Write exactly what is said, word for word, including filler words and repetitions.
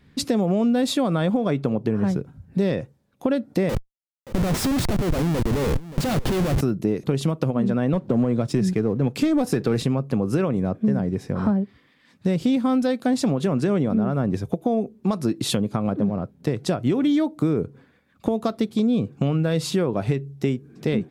しても問題視はない方がいいと思ってるんです。はい、で、これって、そうした方がいいんだけど、じゃあ刑罰で取り締まった方がいいんじゃないのって思いがちですけど、うん、でも刑罰で取り締まってもゼロになってないですよね。うんはい、で、非犯罪化にしてももちろんゼロにはならないんですよ。ここをまず一緒に考えてもらって、じゃあよりよく効果的に問題使用が減っていって、